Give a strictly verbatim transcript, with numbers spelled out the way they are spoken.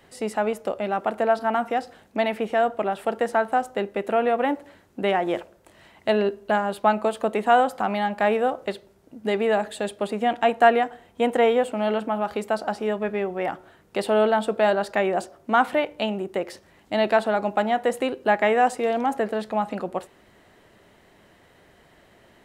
Sí se ha visto en la parte de las ganancias beneficiado por las fuertes alzas del petróleo Brent de ayer. El, los bancos cotizados también han caído es, debido a su exposición a Italia y entre ellos uno de los más bajistas ha sido B B V A, que solo le han superado las caídas Mapfre e Inditex. En el caso de la compañía textil, la caída ha sido de más del tres coma cinco por ciento.